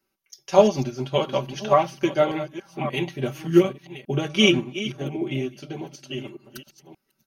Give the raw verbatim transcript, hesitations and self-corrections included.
Tausende sind heute auf die Straße gegangen, um entweder für oder gegen die Homo-Ehe zu demonstrieren.